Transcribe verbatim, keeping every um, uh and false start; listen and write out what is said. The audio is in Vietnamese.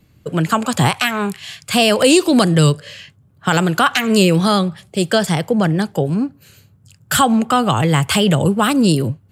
mình không có thể ăn theo ý của mình được, hoặc là mình có ăn nhiều hơn thì cơ thể của mình nó cũng không có gọi là thay đổi quá nhiều.